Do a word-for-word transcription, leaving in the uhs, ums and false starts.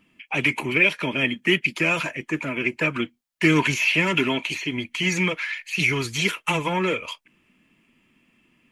a découvert qu'en réalité, Picard était un véritable théoricien de l'antisémitisme, si j'ose dire, avant l'heure.